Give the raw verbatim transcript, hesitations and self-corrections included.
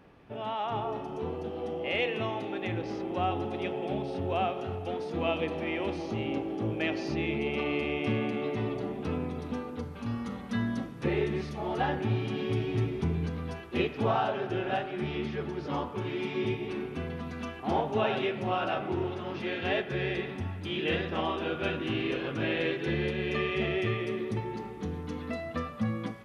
Et l'emmener le soir, vous dire bonsoir, bonsoir et puis aussi merci. Vénus mon ami, étoile de la nuit, je vous en prie, envoyez-moi l'amour dont j'ai rêvé, il est temps de venir m'aider.